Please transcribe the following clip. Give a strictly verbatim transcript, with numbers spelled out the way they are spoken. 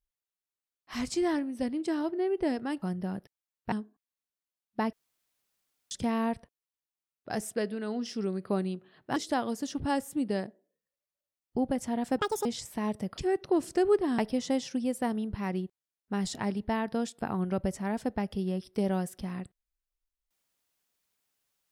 هرچی در میزنیم جواب نمیده. من کان داد. بک کرد. بس بدون اون شروع میکنیم. بعدش تقاصشو پس میده. او به طرف بکش سر تکان. کت گفته بودم. بکشش روی زمین پرید. مشعلی برداشت و آن را به طرف بک یک دراز کرد.